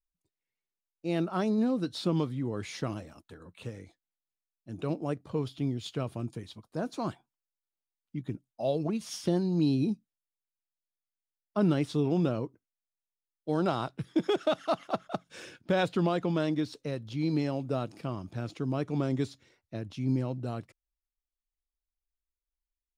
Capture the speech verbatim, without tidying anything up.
And I know that some of you are shy out there, okay, and don't like posting your stuff on Facebook. That's fine. You can always send me a nice little note, or not. Pastor Michael Mangus at gmail dot com. Pastor Michael Mangus at gmail dot com.